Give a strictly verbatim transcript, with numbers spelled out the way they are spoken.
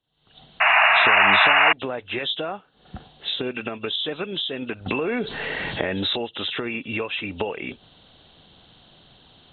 So inside, Black Jester. Third to number seven, Send It Blue. And fourth to three, Yoshi Boy.